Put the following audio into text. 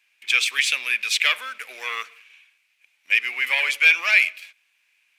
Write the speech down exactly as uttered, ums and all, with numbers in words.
just recently discovered, or maybe we've always been right.